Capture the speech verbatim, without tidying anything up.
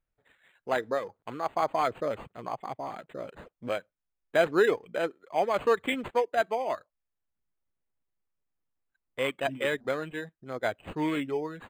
Like, bro, I'm not five five, trust. I'm not five five, trust. But that's real. That all my short kings spoke that bar. Eric got Eric Bellinger. You know, got Truly Yours.